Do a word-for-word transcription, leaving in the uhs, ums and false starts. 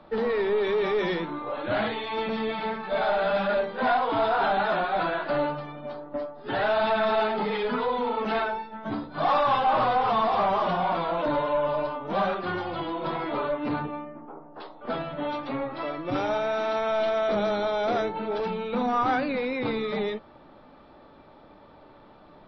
وليس سواء زاهرون ونور فما كل عين